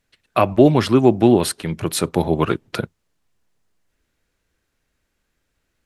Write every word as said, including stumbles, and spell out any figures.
Або, можливо, було з ким про це поговорити?